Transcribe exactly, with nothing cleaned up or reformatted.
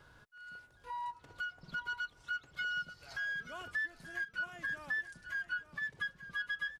Gott schütze den Kaiser!